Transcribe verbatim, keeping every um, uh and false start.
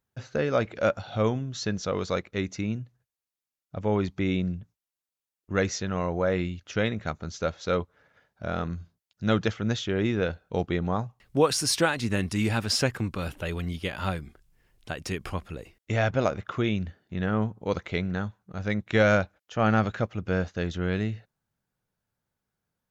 birthday, like at home since I was like eighteen. I've always been racing or away training camp and stuff. So um, no different this year either, all being well. What's the strategy then? Do you have a second birthday when you get home? Like do it properly? Yeah, a bit like the Queen, you know, or the King now. I think uh, try and have a couple of birthdays really.